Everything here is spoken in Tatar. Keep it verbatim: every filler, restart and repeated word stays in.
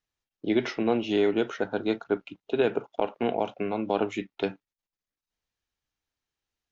Егет шуннан җәяүләп шәһәргә кереп китте дә бер картның артыннан барып җитте.